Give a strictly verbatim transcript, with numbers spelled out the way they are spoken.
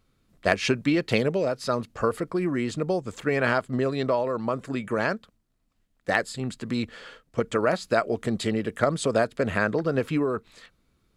That should be attainable. That sounds perfectly reasonable. The three point five million dollars monthly grant, that seems to be put to rest. That will continue to come. So that's been handled. And if you were